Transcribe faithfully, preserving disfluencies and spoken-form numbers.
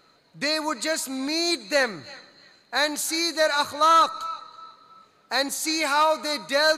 they would just meet them and see their akhlaq and see how they dealt